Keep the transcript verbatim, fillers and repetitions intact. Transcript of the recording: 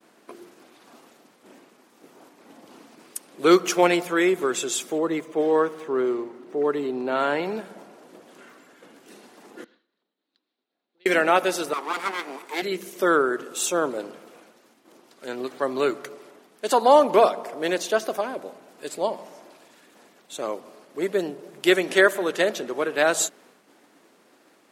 Luke twenty-three, verses forty-four through forty-nine. Believe it or not, this is the one hundred eighty-third sermon in, from Luke. It's a long book. I mean, it's justifiable. It's long. So we've been giving careful attention to what it has